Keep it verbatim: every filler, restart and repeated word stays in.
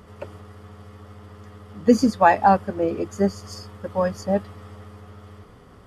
"This is why alchemy exists," the boy said.